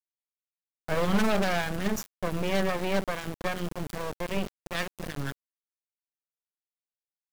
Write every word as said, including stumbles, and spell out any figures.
Per una vegada més, canvia de dia per entrar en un conservatori llarg i cremant.